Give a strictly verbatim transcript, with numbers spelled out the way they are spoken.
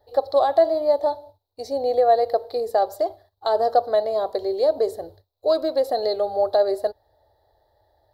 एक कप तो आटा ले लिया था, इसी नीले वाले कप के हिसाब से आधा कप मैंने यहाँ पे ले लिया बेसन। कोई भी बेसन ले लो, मोटा बेसन।